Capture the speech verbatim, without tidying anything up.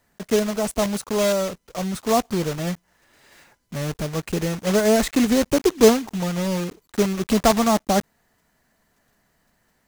querendo gastar a, muscula, a musculatura, né? né? Tava querendo. Eu acho que ele veio até do banco, mano. Quem tava no ataque